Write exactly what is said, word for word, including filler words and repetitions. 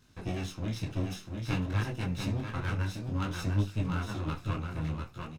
aquelles sol·licituds que encara que han sigut pagades no han sigut firmades electrònicament.